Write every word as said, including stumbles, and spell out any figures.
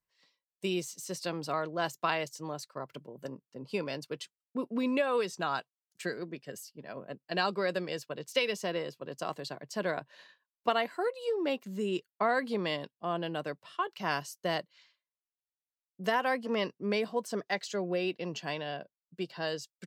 these systems are less biased and less corruptible than than humans, which w- we know is not true because, you know, an, an algorithm is what its data set is, what its authors are, et cetera. But I heard you make the argument on another podcast that that argument may hold some extra weight in China because